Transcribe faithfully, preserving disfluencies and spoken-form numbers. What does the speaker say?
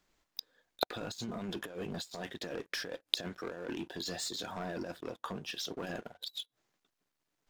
A person undergoing a psychedelic trip temporarily possesses a higher level of conscious awareness.